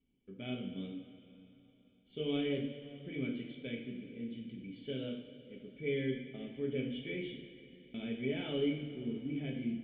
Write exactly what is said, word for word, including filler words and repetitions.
for about a month. So I had pretty much expected the engine to be set up and prepared uh, for demonstration. Uh, in reality, we had to